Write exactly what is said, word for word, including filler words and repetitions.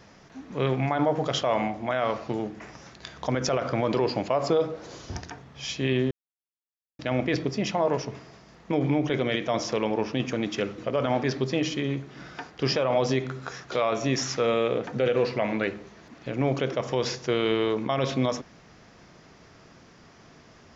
Mai mă apuc așa, mai ia cu comerțiala când văd roșu în față și ne-am împins puțin și am luat roșu. Nu, nu cred că meritam să luăm roșu, nici eu, nici el. Că doar ne-am împins puțin și tușier am auzit că a zis să dă roșu la amândoi. Deci nu cred că a fost... Mai ales